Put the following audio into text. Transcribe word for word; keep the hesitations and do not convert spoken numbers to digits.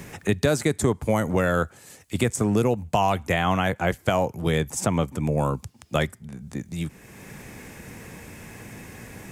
It does get to a point where it gets a little bogged down, I, I felt, with some of the more, like, the, you